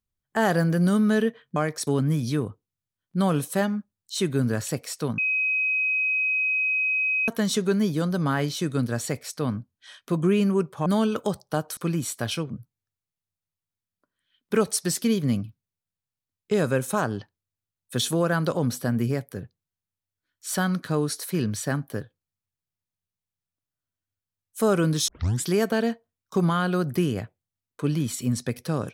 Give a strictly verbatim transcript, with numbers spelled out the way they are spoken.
Ärendenummer Marks två nio noll fem tjugohundrasexton. Den tjugonionde maj tjugohundrasexton på Greenwood Park noll åtta polisstation. Brottsbeskrivning: överfall, försvårande omständigheter, Suncoast Filmcenter. Förundersökningsledare Komalo D, polisinspektör.